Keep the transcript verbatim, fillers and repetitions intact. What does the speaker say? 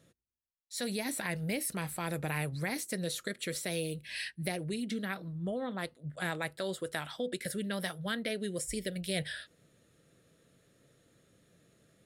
So yes, I miss my father, but I rest in the scripture saying that we do not mourn like uh, like those without hope, because we know that one day we will see them again.